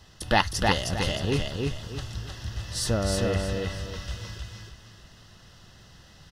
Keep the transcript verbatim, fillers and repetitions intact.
back to back there. Okay. okay. So. so